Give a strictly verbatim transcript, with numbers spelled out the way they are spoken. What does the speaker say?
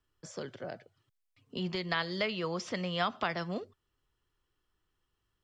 சொல்றாரு. இது நல்ல யோசனையா படவும்